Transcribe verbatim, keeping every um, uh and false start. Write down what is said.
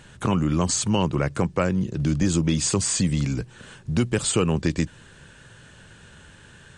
quand le lancement de la campagne de désobéissance civile. Deux personnes ont été